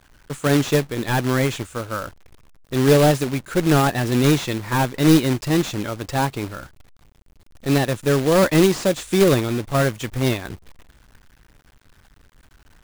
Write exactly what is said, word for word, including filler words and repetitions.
friendship and admiration for her, and realized that we could not, as a nation, have any intention of attacking her, and that if there were any such feeling on the part of Japan,